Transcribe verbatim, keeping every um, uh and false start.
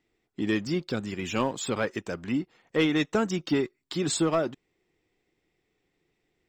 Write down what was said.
Il est dit qu'un dirigeant serait établi et il est indiqué qu'il sera